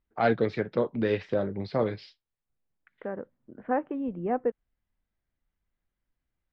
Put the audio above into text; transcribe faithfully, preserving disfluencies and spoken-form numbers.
al concierto de este álbum, ¿sabes? Claro, sabes que yo iría, pero